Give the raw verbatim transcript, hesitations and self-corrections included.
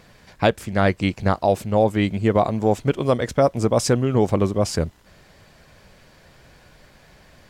Halbfinalgegner auf Norwegen hier bei Anwurf mit unserem Experten Sebastian Mühlenhof. Hallo Sebastian.